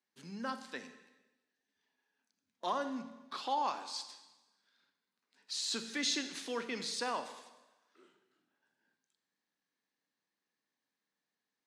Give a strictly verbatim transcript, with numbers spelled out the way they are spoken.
nothing, uncaused, sufficient for himself,